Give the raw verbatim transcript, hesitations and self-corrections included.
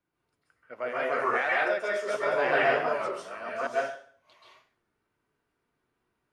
Have I, Have I ever had a Texas Red Line?